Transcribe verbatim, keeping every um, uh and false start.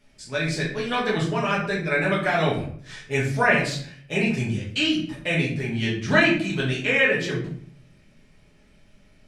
So Lenny said, well, you know, there was one odd thing that I never got over. In France, anything you eat, anything you drink, even the air that you